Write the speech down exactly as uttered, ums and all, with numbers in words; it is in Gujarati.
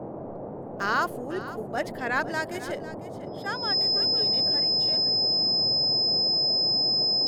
આ ફૂલ ખૂબ જ ખરાબ લાગે છે. શા માટે કોઈ તેને ખરીદશે?